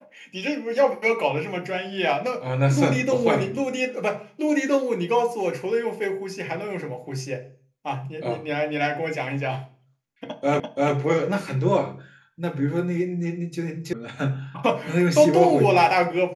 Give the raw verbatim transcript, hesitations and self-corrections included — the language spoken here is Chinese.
你这不要不要搞得这么专业啊？那啊，那陆地动物，你陆地不陆地动物，你告诉我，除了用肺呼吸，还能用什么呼吸啊？你你你来你来给我讲一讲。呃呃，不是，那很多，那比如说那那那就就那用细胞动物了，大哥，